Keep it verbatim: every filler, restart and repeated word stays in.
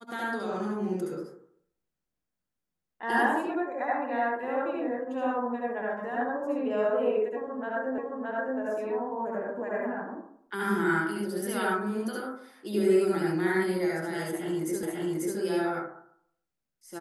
tatuarnos juntos. Ah, sí, porque ah, mira, creo que yo he escuchado que realmente da la posibilidad de irte con una, tenta- con una tentación o ver a tu pareja, ¿no? Ajá, y entonces se van juntos y yo digo, no hay manera, o sea, esa gente, esa gente se odiaba.